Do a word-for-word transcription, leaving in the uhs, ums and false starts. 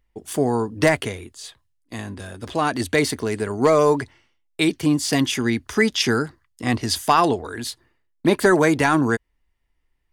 for decades. And uh, the plot is basically that a rogue eighteenth century preacher and his followers make their way down river